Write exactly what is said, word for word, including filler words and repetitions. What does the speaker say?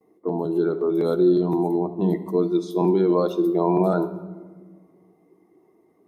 Umugirekazi ari mu nkiko zisumbuye bashyizwe mu mwanya